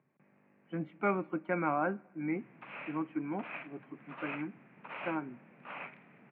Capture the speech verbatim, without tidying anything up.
Je ne suis pas votre camarade, mais, éventuellement, votre compagnon, cher ami.